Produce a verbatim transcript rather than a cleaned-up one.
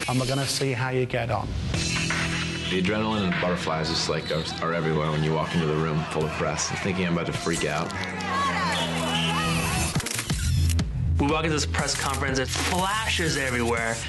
and we're going to see how you get on. The adrenaline and butterflies just like are, are everywhere when you walk into the room full of press, thinking I'm about to freak out. We walk into this press conference, it flashes everywhere.